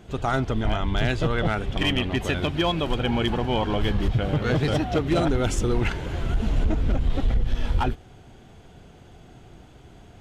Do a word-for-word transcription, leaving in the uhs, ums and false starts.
Tanto mia mamma, eh, solo che mi ha detto quindi no, il pizzetto quello. Biondo potremmo riproporlo, che dice? Il pizzetto biondo è stato un... Al